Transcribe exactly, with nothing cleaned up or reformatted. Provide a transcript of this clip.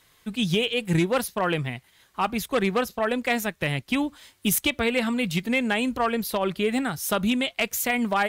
क्योंकि ये एक रिवर्स प्रॉब्लम है, आप इसको रिवर्स प्रॉब्लम कह सकते हैं। क्यों? इसके पहले हमने जितने नाइन प्रॉब्लम सॉल्व किए थे ना, सभी में एक्स एंड वाई